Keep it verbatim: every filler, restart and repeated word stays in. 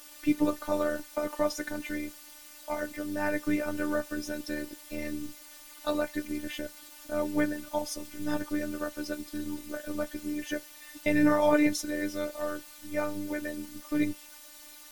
people of color across the country are dramatically underrepresented in elected leadership. Uh, women also dramatically underrepresented in elected leadership. And in our audience today is a, are young women, including